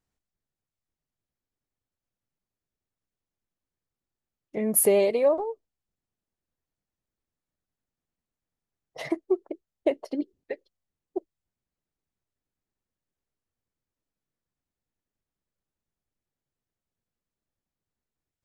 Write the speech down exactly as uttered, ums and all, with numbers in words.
¿En serio? Qué triste.